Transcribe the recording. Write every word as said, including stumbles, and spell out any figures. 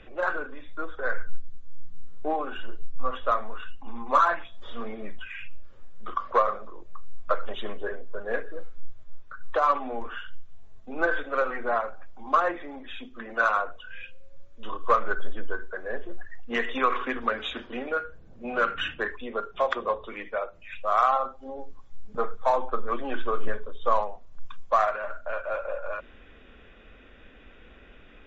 Nada disso deu certo. Hoje nós estamos mais desunidos do que quando atingimos a independência. Estamos, na generalidade, mais indisciplinados do que quando atingimos a independência. E aqui eu refiro-me à indisciplina na perspectiva de falta de autoridade do Estado, da falta de linhas de orientação para a, a, a